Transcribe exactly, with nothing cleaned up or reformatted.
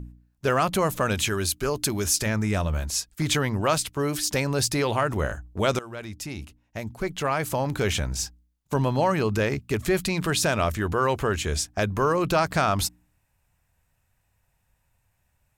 Their outdoor furniture is built to withstand the elements, featuring rust-proof stainless steel hardware, weather-ready teak, and quick-dry foam cushions. For Memorial Day, get fifteen percent off your Burrow purchase at burrow dot com.